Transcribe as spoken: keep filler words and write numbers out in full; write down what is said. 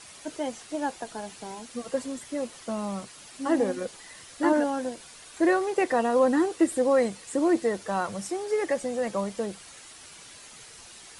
ホテル好きだったからさ。私も好きだった。うん、ある？あるある。それを見てから、うわ、なんてすごい、すごいというか、もう信じるか信じないか置いとい